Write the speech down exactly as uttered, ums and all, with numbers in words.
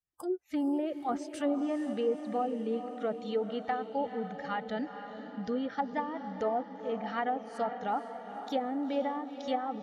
कुन सिंहले Australian baseball league प्रतियोगिताको उद्घाटन दुई हजार दस एघार सत्र क्यानबेरा क्याब्स